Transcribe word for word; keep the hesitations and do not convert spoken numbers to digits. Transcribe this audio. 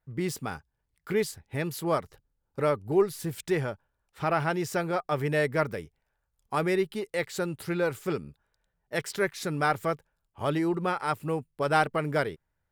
बिसमा Chris Hemsworth र Golshifteh फराहानीसँग अभिनय गर्दै अमेरिकी एक्सन थ्रिलर फिल्म एक्स्ट्रेक्सनमार्फत हलिउडमा आफ्नो पदार्पण गरे।